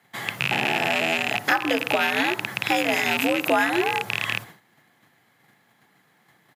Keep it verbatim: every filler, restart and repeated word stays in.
uh, áp lực quá hay là vui quá